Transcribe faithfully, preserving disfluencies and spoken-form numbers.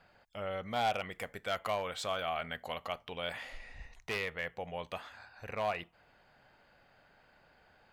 öö, määrä, mikä pitää kaudessa ajaa ennen kuin alkaa tulee T V-pomolta raip.